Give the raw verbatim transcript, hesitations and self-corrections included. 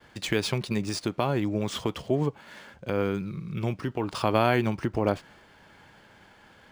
situation qui n'existe pas et où on se retrouve, euh, non plus pour le travail, non plus pour la